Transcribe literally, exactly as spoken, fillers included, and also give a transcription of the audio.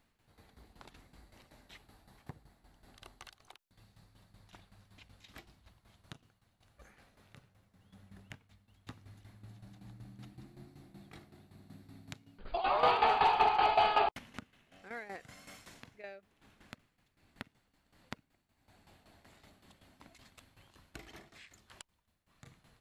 Alright, go.